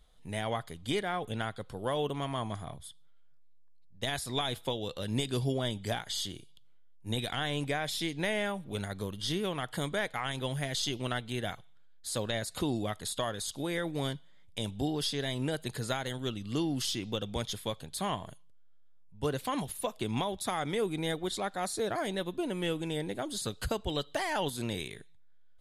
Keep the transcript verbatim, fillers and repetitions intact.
Now I could get out and I could parole to my mama house. That's life for a, a nigga who ain't got shit. Nigga, I ain't got shit now. When I go to jail and I come back, I ain't gonna have shit when I get out. So that's cool. I can start at square one, and bullshit ain't nothing because I didn't really lose shit but a bunch of fucking time. But if I'm a fucking multi-millionaire, which like I said, I ain't never been a millionaire, nigga. I'm just a couple of thousandaire.